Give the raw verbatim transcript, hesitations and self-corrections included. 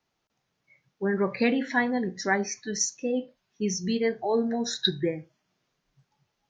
When Rocketti finally tries to escape, he is beaten almost to death.